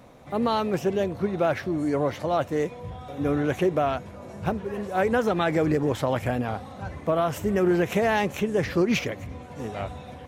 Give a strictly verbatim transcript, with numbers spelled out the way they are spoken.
ئەمە مثلەن کولی باش و ڕۆژهەڵاتێ نەورۆزەکەی بە هەم نەزەما گەولێ بۆ ساڵەکانە بەڕاستی نەورۆزەکەیان کردە شۆریشێک